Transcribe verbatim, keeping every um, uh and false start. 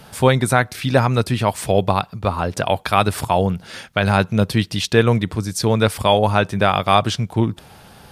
Vorhin gesagt, viele haben natürlich auch Vorbehalte, auch gerade Frauen, weil halt natürlich die Stellung, die Position der Frau halt in der arabischen Kultur